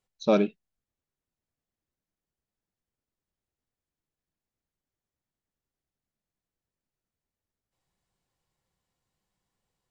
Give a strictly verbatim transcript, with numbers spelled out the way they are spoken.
Sorry.